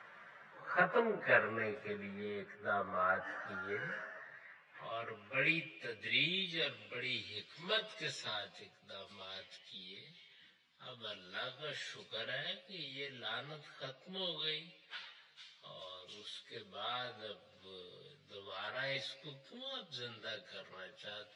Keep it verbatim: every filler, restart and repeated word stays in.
खत्म करने के लिए इकदामात किए और बड़ी तदरीज और बड़ी हिकमत के साथ इकदामात किए। अब अल्लाह का शुक्र है कि ये लानत खत्म हो गई और उसके बाद अब दोबारा इसको क्यों आप जिंदा करना चाहते